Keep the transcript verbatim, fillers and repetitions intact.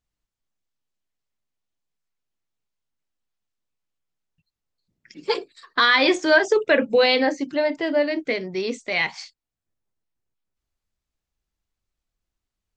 Ay, estuvo súper bueno, simplemente no lo entendiste, Ash.